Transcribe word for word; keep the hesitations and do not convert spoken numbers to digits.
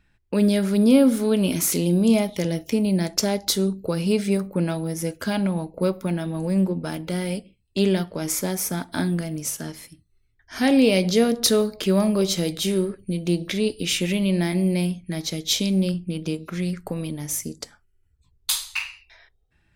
Unyevunyevu ni asilimia thelathini na tatu, kwa hivyo kuna uwezekano wa kuwepo na mawingu baadaye, ila kwa sasa anga ni safi. Hali ya joto kiwango cha juu ni degree ishirini na nne na cha chini ni degree kumi na sita.